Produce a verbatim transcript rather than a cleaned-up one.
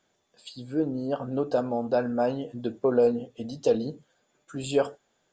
fit venir, notamment d'Allemagne, de Pologne et d'Italie, plusieurs